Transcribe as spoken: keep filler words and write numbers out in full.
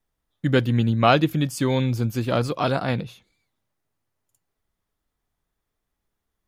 Über die Minimaldefinition sind sich also alle einig.